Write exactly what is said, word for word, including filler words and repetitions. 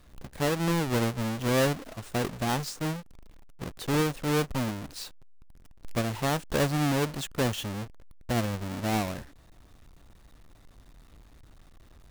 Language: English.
Cardinal would have enjoyed a fight vastly with two or three opponents, but a half dozen made discretion better than valor.